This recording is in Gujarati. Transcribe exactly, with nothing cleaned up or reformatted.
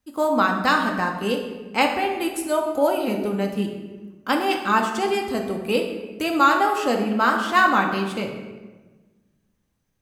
કો માનતા હતા કે એપેન્ડિક્સનો કોઈ હેતુ નથી અને આશ્ચર્ય થતું કે તે માનવ શરીરમાં શા માટે છે.